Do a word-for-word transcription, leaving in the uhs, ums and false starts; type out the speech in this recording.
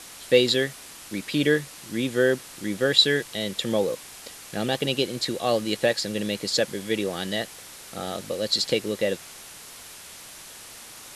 phaser, repeater, reverb, reverser, and tremolo. Now I'm not going to get into all of the effects. I'm going to make a separate video on that, uh, but let's just take a look at it.